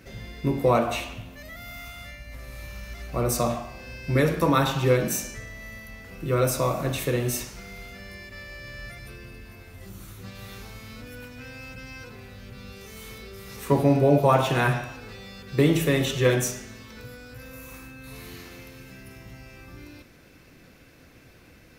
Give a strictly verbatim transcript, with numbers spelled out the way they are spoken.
no corte. Olha só, o mesmo tomate de antes e olha só a diferença. Ficou com um bom corte, né? Bem diferente de antes.